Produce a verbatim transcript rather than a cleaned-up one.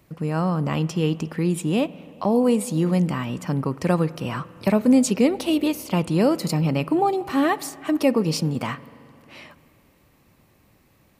고요. ninety-eight degrees의 Always You and I 전곡 들어볼게요. 여러분은 지금 케이비에스 라디오 조정현의 Good Morning Pops 함께하고 계십니다.